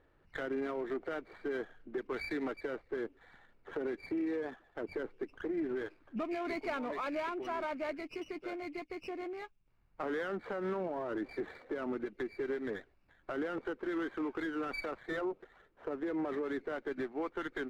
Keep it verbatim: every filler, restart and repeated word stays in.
care ne-au ajutat să depășim această sărăcie, această criză. Domnule Urecheanu, Alianța ar avea de ce se teme de P C R M? Alianța nu are ce să se teamă de P C R M. Alianța trebuie să lucreze în așa fel să avem majoritatea de voturi pentru